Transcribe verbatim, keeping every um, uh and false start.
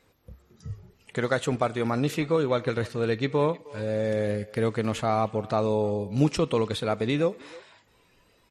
Creo que ha hecho un partido magnífico, igual que el resto del equipo. Eh, creo que nos ha aportado mucho todo lo que se le ha pedido.